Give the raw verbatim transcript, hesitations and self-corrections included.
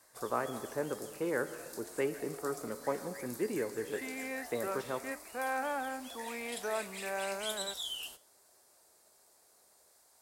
providing dependable care with safe in-person appointments and video visits. Stanford Health.